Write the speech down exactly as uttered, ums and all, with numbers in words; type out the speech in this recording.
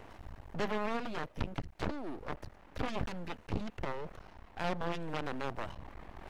There were only, I think, two or three hundred people elbowing one another.